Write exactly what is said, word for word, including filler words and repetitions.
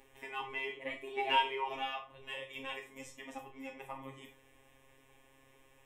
ένα mail την άλλη ώρα είναι αριθμίσεις και μέσα από την ίδια την εφαρμογή.